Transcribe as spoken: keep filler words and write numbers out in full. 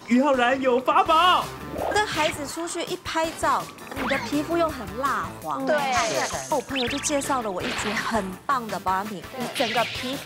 于浩然有法宝。跟孩子出去一拍照，你的皮肤又很蜡黄。对，我朋友就介绍了我一支很棒的保养品，你整个皮肤。